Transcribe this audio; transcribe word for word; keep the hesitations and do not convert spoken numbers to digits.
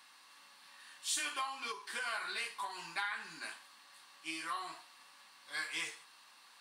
Ceux dont le cœur les condamne iront euh, et